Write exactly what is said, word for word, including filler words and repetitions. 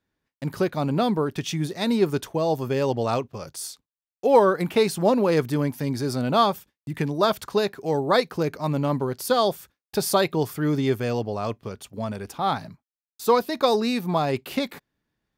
and click on a number to choose any of the twelve available outputs. Or, in case one way of doing things isn't enough, you can left-click or right-click on the number itself to cycle through the available outputs one at a time. So I think I'll leave my kick